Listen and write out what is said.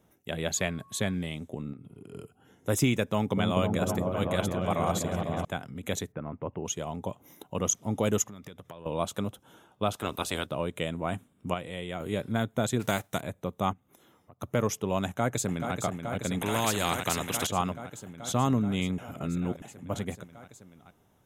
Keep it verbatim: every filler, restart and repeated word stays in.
ja, ja sen, sen niin kuin, tai siitä, että onko meillä oikeasti, oikeasti varaa siihen, mitä, mikä sitten on totuus ja onko, onko eduskunnan tietopalvelu laskenut, laskenut asioita oikein vai, vai ei. Ja, ja näyttää siltä, että et, tota, vaikka perustulo on ehkä aikaisemmin aika, aika, aika niin kuin laajaa kannatusta saanut, saanut niin, nu, varsinkin ehkä